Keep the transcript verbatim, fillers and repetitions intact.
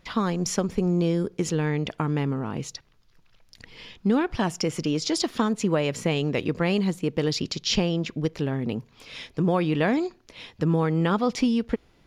time something new is learned or memorised. Neuroplasticity is just a fancy way of saying that your brain has the ability to change with learning. The more you learn, the more novelty you produce,